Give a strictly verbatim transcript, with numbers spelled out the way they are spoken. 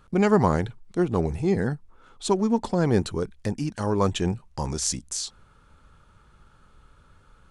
But never mind, there's no one here, so we will climb into it and eat our luncheon on the seats.